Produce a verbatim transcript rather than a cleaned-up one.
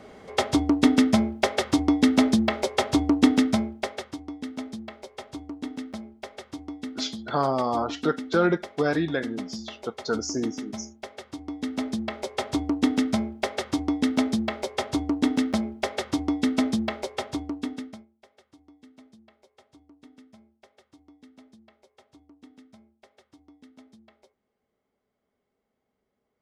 हाँ, structured query language, structured सी सी